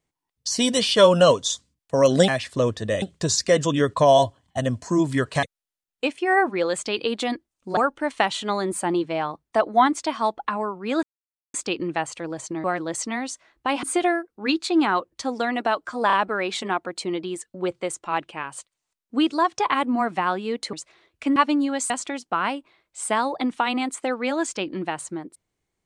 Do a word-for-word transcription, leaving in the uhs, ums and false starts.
See the show notes for a link to cash flow today to schedule your call and improve your cash. If you're a real estate agent or professional in Sunnyvale that wants to help our real estate investor listener, our listeners, by consider reaching out to learn about collaboration opportunities with this podcast. We'd love to add more value to having you investors buy, sell, and finance their real estate investments.